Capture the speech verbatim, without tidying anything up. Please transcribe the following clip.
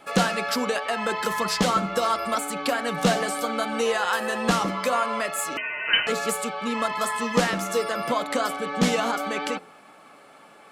Deine Crew, der Inbegriff von Standard. Massi keine Welle, sondern eher einen Abgang, Metzi. Ich, es juckt niemand, was du rappst. Seht ein Podcast mit mir, hat mir Klick.